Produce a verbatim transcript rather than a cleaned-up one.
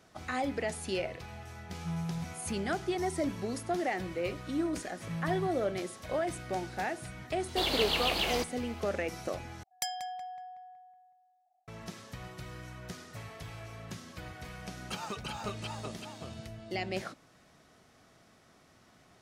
al brasier. Si no tienes el busto grande y usas algodones o esponjas, este truco es el incorrecto. La mejor